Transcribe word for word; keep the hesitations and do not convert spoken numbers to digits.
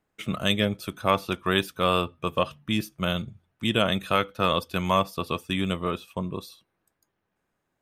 Eingang zu Castle Grayskull bewacht Beast Man, wieder ein Charakter aus dem Masters of the Universe Fundus.